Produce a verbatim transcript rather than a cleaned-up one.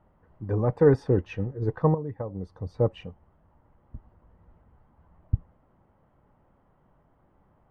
The latter assertion is a commonly held misconception.